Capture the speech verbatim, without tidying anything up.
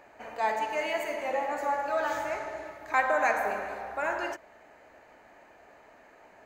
કાચી કેરી હશે ત્યારે એનો સ્વાદ કેવો લાગશે? ખાટો લાગશે. પરંતુ